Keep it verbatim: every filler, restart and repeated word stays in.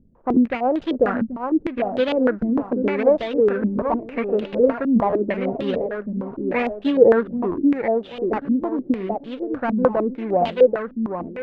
From dawn to dawn, dawn to dawn, did I rebuke the little stream that trickles even better than an ear, or a few old feet, that even he, even credible those who want,